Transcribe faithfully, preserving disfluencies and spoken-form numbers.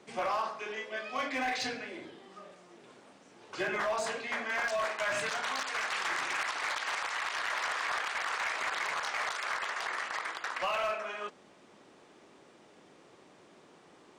फराख दिली में कोई कनेक्शन नहीं है, जेनरोसिटी में और पैसे में कोई कनेक्शन नहीं है। बहरहाल मैं